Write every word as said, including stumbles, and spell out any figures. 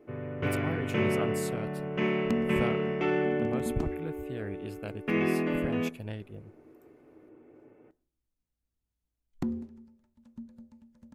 Its origin is uncertain, though the most popular theory is that it is French-Canadian.